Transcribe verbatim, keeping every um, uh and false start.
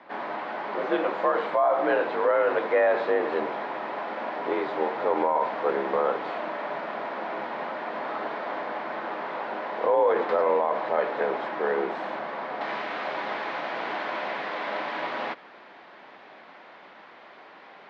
Within the first five minutes of running the gas engine, these will come off pretty much. Always gotta lock tight them screws.